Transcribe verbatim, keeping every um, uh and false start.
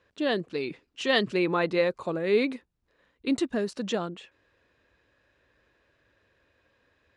Gently, gently, my dear colleague, interposed the judge.